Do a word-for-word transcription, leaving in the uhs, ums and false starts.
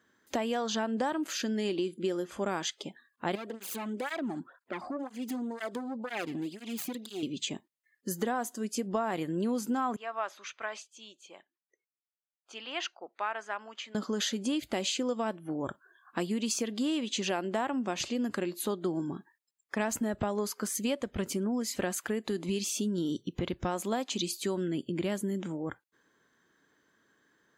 Стоял жандарм в шинели и в белой фуражке, а рядом с жандармом Пахом увидел молодого барина Юрия Сергеевича. «Здравствуйте, барин, не узнал я вас, уж простите». Тележку пара замученных лошадей втащила во двор, а Юрий Сергеевич и жандарм вошли на крыльцо дома. Красная полоска света протянулась в раскрытую дверь сеней и переползла через темный и грязный двор.